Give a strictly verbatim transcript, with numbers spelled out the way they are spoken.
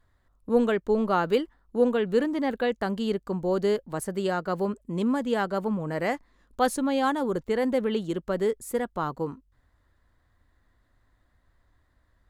உங்கள் பூங்காவில் உங்கள் விருந்தினர்கள் தங்கியிருக்கும்போது வசதியாகவும் நிம்மதியாகவும் உணர பசுமையான ஒரு திறந்தவெளி இருப்பது சிறப்பாகும்.